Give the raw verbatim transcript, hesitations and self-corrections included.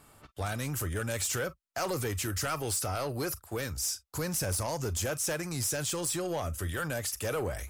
Planning for your next trip? Elevate your travel style with Quince. Quince has all the jet-setting essentials you'll want for your next getaway,